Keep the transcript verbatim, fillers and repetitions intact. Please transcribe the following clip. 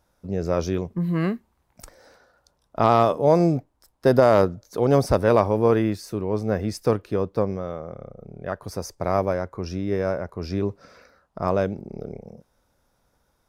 nezažil. Mm-hmm. A on teda, o ňom sa veľa hovorí, sú rôzne historky o tom, ako sa správa, ako žije, ako žil. Ale